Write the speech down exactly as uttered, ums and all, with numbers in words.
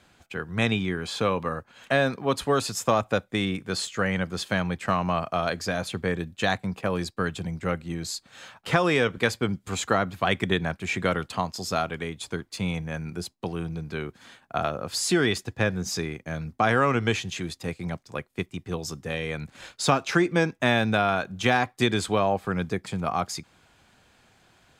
after many years sober. And what's worse, it's thought that the the strain of this family trauma uh, exacerbated Jack and Kelly's burgeoning drug use. Kelly had, I guess, been prescribed Vicodin after she got her tonsils out at age thirteen, and this ballooned into uh, a serious dependency. And by her own admission, she was taking up to like fifty pills a day and sought treatment. And uh, Jack did as well for an addiction to oxycodone.